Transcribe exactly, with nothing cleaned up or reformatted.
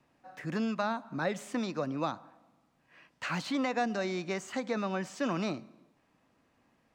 들은 바 말씀이거니와 다시 내가 너희에게 새 계명을 쓰노니